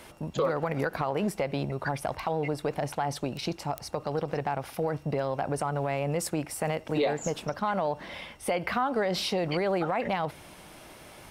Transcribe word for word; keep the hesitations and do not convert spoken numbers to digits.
Sure. Your, one of your colleagues, Debbie Mucarsel-Powell, was with us last week. She ta spoke a little bit about a fourth bill that was on the way. And this week, Senate Leader yes. Mitch McConnell said Congress should really right now